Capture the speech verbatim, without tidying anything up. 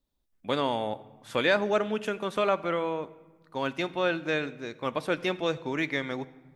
Bueno, solía jugar mucho en consola, pero con el tiempo del, del- de- con el paso del tiempo descubrí que me gusta.